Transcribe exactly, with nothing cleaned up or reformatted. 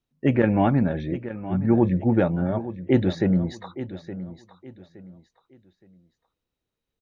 également aménagé au bureau du gouverneur et de ses ministres.